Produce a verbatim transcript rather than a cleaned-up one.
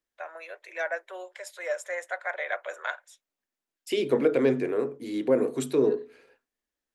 Está muy útil. Ahora tú que estudiaste esta carrera, pues más. Sí, completamente, ¿no? Y bueno, justo